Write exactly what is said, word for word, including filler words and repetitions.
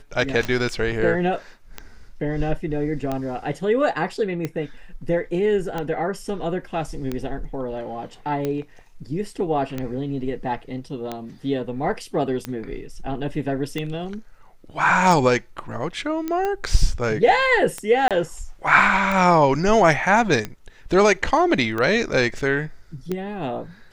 I yeah. can't do this right here. Fair enough. Fair enough. You know your genre. I tell you what actually made me think. There is, uh, there are some other classic movies that aren't horror that I watch. I used to watch, and I really need to get back into them. The uh, the Marx Brothers movies. I don't know if you've ever seen them. Wow, like Groucho Marx? Like yes, yes. Wow, no, I haven't. They're like comedy, right? Like they're yeah.